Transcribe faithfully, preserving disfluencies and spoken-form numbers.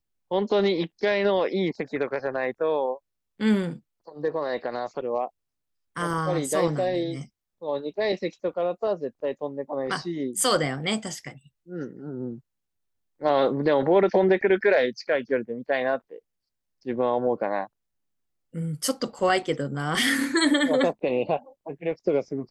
本当に一階のいい席とかじゃないと、うん。飛んでこないかな、それは。やっぱああ、りそうなんだ大体、ね。そう、にかい席とかだったら絶対飛んでこないまあ、し、そうだよね。確かに。うんうんうん。まあ、でもボール飛んでくるくらい近い距離で見たいなって自分は思うかな。うん、ちょっと怖いけどな。まあ確かに、迫力とかすごく